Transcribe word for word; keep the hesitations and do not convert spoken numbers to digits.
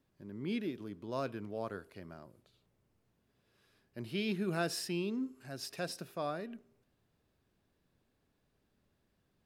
And immediately blood and water came out. And he who has seen has testified.